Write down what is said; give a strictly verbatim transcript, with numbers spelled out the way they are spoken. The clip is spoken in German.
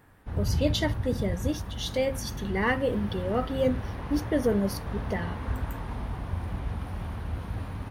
Aus wirtschaftlicher Sicht stellt sich die Lage in Georgien nicht besonders gut dar.